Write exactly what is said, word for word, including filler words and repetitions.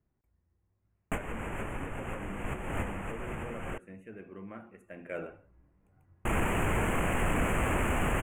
La presencia de bruma estancada.